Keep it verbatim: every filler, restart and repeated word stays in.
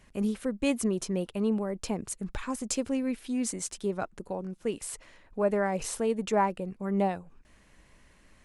and he forbids me to make any more attempts and positively refuses to give up the golden fleece, whether I slay the dragon or no.